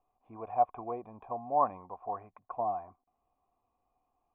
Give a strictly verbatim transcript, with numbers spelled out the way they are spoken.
He would have to wait until morning before he could climb.